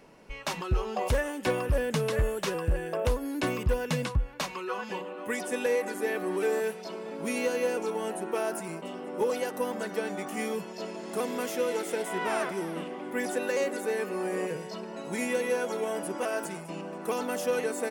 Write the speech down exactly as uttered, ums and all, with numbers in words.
I'm a lumbo. Change your lane, oh yeah. Don't be darling. I'm a lumbo. Pretty ladies everywhere. We are here, we want to party. Oh yeah, come and join the queue. Come and show your sexy body. Oh. Pretty ladies everywhere. We are here, we want to party. Come and show your sexy